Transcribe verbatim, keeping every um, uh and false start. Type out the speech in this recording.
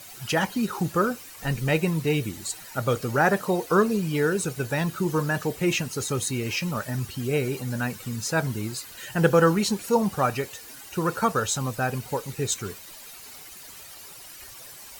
Jackie Hooper and Megan Davies about the radical early years of the Vancouver Mental Patients Association, or M P A, in the nineteen seventies, and about a recent film project to recover some of that important history.